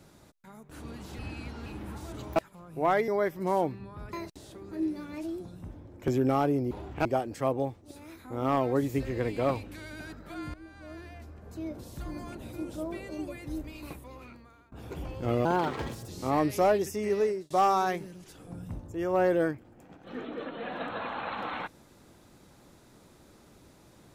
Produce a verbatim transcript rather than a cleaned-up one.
Why are you away from home? I'm naughty. Because you're naughty and you got in trouble? Yeah. Oh, where do you think you're going to go? To, to go in the beach. Oh, ah. I'm sorry to see you leave. Bye. See you later.